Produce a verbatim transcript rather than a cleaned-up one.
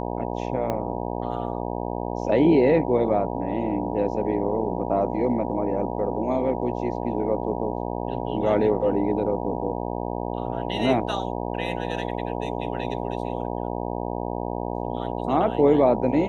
अच्छा, सही है, कोई बात नहीं, जैसा भी हो बता दियो, मैं तुम्हारी हेल्प कर दूंगा अगर कोई चीज़ की जरूरत हो बिल्कुल तो, भाई गाड़ी बिल्कुल। वाड़ी की जरूरत हो तो। हाँ नहीं, है ना। देखता हूँ, ट्रेन वगैरह की टिकट देखनी पड़ेगी थोड़ी सी, और क्या, सामान तो सब हाँ, कोई चाहिए। बात नहीं।